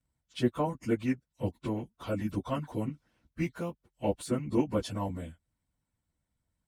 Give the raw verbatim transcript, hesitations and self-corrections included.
ᱪᱮᱠᱟᱣᱩᱴ ᱞᱟᱹᱜᱤᱫ ᱚᱠᱛᱚ ᱠᱷᱟᱹᱞᱤ ᱫᱚᱠᱟᱱ ᱠᱷᱚᱱ ᱯᱤᱠᱟᱯ ᱚᱯᱥᱚᱱ ᱫᱚ ᱵᱟᱪᱷᱱᱟᱣ ᱢᱮ ᱾